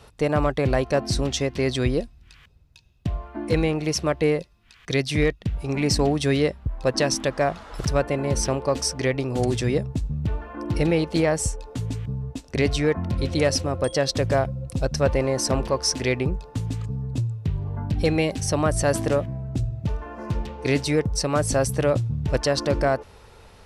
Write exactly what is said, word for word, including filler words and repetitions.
તેના માટે લાયકાત શું છે તે જોઈએ। એમએ ઇંગ્લિશ માટે ગ્રેજ્યુએટ ઇંગ્લિશ હોવું જોઈએ, પચાસ ટકા અથવા તેને સમકક્ષ ગ્રેડિંગ હોવું જોઈએ। એમએ ઇતિહાસ ગ્રેજ્યુએટ ઇતિહાસમાં પચાસ ટકા અથવા તેને સમકક્ષ ગ્રેડિંગ। એમએ સમાજશાસ્ત્ર ગ્રેજ્યુએટ સમાજશાસ્ત્ર પચાસ ટકા